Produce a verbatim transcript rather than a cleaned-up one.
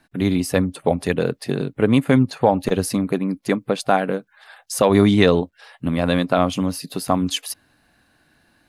isso é muito bom ter, ter, para mim foi muito bom ter assim um bocadinho de tempo para estar só eu e ele, nomeadamente estávamos numa situação muito específica